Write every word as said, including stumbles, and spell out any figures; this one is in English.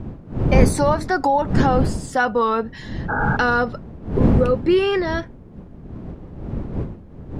It serves the Gold Coast suburb of Robina.